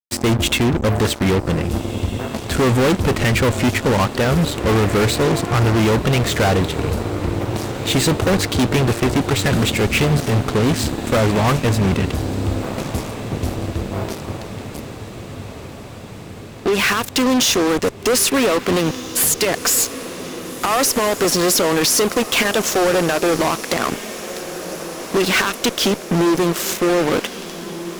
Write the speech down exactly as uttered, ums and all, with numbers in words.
Stage two of this reopening. To avoid potential future lockdowns or reversals on the reopening strategy, she supports keeping the fifty percent restrictions in place for as long as needed. We have to ensure that this reopening sticks. Our small business owners simply can't afford another lockdown. We have to keep moving forward.